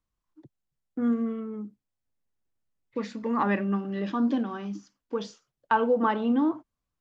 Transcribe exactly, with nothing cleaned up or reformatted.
Mm, pues supongo, a ver, no, un elefante no es. Pues algo marino